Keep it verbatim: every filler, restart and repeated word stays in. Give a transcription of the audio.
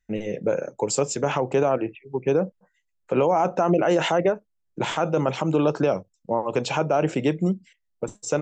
يعني ب- كورسات سباحه وكده على اليوتيوب وكده. فاللي هو قعدت اعمل اي حاجه لحد ما الحمد لله طلعت، وما كانش حد عارف يجيبني. بس